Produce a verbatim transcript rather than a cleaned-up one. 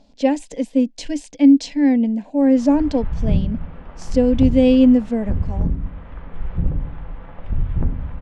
Just as they twist and turn in the horizontal plane, so do they in the vertical.